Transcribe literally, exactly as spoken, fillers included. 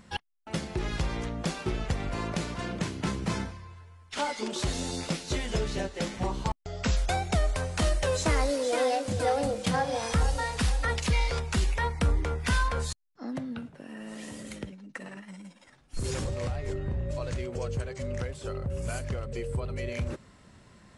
他总是只留下电话号。夏日炎炎，有你超甜。I'm the bad guy. All the D-Wall try to convince her. Bad girl before the meeting.